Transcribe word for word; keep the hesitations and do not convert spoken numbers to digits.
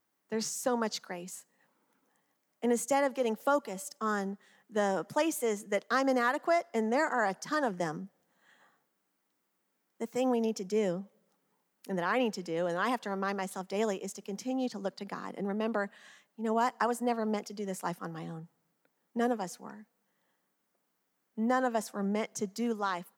There's so much grace. And instead of getting focused on the places that I'm inadequate, and there are a ton of them, the thing we need to do, and that I need to do, and I have to remind myself daily, is to continue to look to God and remember, you know what? I was never meant to do this life on my own. None of us were. None of us were meant to do life